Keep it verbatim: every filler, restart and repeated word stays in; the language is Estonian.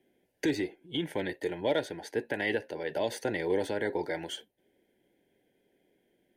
Tõsi, Infonetil on varasemast ette näidata vaid aastane eurosarja kogemus.